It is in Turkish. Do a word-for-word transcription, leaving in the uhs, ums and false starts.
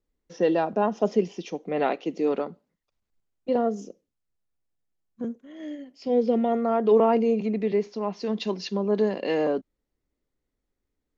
Mesela ben Fatalis'i çok merak ediyorum. Biraz son zamanlarda orayla ilgili bir restorasyon çalışmaları e,